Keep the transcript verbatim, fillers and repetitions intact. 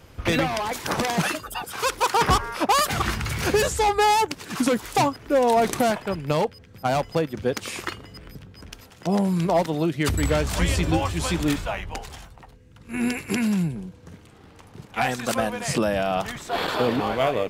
No, I cracked. He's so mad. He's like, fuck no, I cracked him. Nope, I outplayed you, bitch. Oh, all the loot here for you guys. Juicy loot, juicy loot. I am the Manslayer.